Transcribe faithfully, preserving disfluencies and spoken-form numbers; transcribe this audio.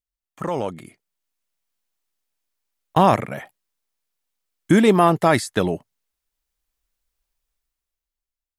Prologi. Aarre. Ylimaan taistelu.